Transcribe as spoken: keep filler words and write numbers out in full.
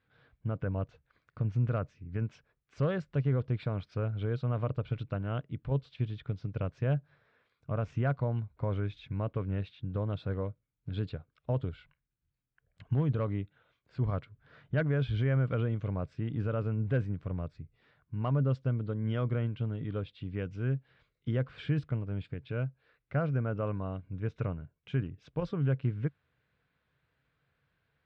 na temat koncentracji. Więc co jest takiego w tej książce, że jest ona warta przeczytania i po co ćwiczyć koncentrację oraz jaką korzyść ma to wnieść do naszego życia? Otóż, mój drogi słuchaczu, jak wiesz, żyjemy w erze informacji i zarazem dezinformacji. Mamy dostęp do nieograniczonej ilości wiedzy i jak wszystko na tym świecie, każdy medal ma dwie strony, czyli sposób, w jaki wy...